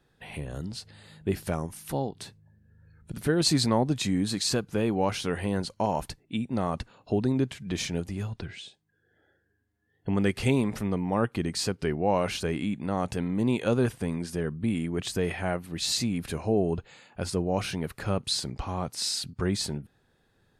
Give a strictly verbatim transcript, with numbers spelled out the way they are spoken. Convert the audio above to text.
hands, they found fault. For the Pharisees and all the Jews, except they wash their hands oft, eat not, holding the tradition of the elders. And when they came from the market, except they wash, they eat not, and many other things there be, which they have received to hold, as the washing of cups and pots, brasen.